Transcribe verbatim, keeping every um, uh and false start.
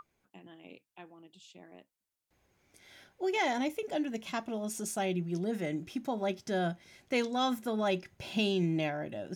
and I, I wanted to share it. Well, yeah, and I think under the capitalist society we live in, people like to, they love the, like, pain narratives.